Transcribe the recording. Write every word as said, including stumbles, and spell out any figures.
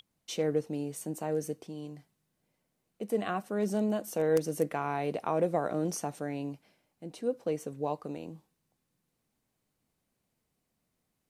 shared with me since I was a teen. It's an aphorism that serves as a guide out of our own suffering and to a place of welcoming.